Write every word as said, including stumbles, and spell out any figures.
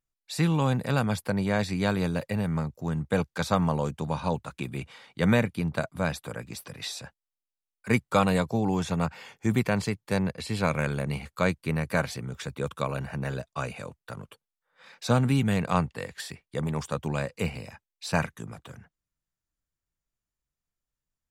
Silloin elämästäni jäisi jäljelle enemmän kuin pelkkä sammaloituva hautakivi ja merkintä väestörekisterissä. Rikkaana ja kuuluisana hyvitän sitten sisarelleni kaikki ne kärsimykset, jotka olen hänelle aiheuttanut. Saan viimein anteeksi ja minusta tulee eheä, särkymätön.